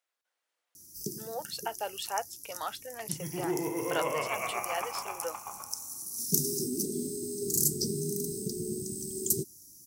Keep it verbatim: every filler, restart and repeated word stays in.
Murs atalussats que mostren el setge, prop de Sant Julià de Ceuró.